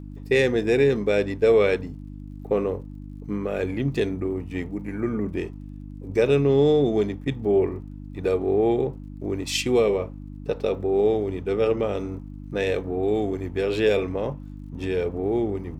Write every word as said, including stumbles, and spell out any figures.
temedere mbaadi dawaadi kono ma limten ɗo joyi ɓuri lullude. gadano woni pitbull, ɗiɗaɓo woni chihuahua, tataɓo woni doberman, nayaɓo woni berger allemand, jeyaɓo woni